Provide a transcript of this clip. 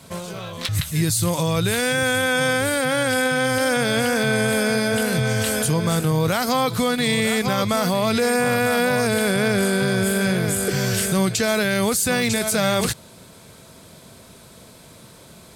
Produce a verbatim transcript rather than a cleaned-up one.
یه سؤاله تو منو رها کنی نه محاله نوکر حسینتم